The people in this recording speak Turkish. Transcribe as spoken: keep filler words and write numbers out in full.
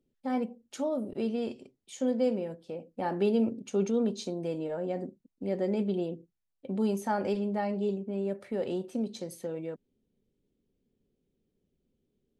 Yani çoğu veli şunu demiyor ki, yani benim çocuğum için deniyor ya da ya da ne bileyim, bu insan elinden geleni yapıyor, eğitim için söylüyor.